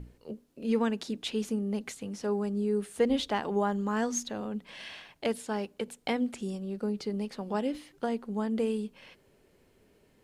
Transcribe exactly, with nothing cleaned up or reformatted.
you want to keep chasing the next thing. So when you finish that one milestone, it's like it's empty and you're going to the next one. What if like one day